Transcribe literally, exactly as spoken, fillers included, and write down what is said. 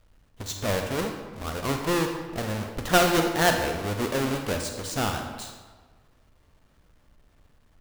His daughter, my uncle, and an Italian abbé were the only guests besides.